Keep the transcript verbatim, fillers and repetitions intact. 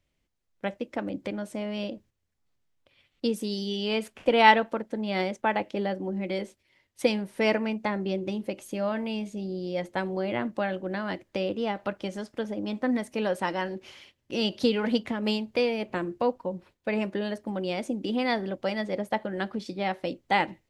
Prácticamente no se ve. Y sí es crear oportunidades para que las mujeres se enfermen también de infecciones y hasta mueran por alguna bacteria, porque esos procedimientos no es que los hagan eh, quirúrgicamente tampoco. Por ejemplo, en las comunidades indígenas lo pueden hacer hasta con una cuchilla de afeitar.